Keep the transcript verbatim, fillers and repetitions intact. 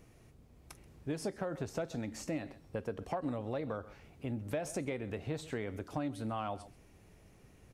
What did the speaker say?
This occurred to such an extent that the Department of Labor investigated the history of the claims denials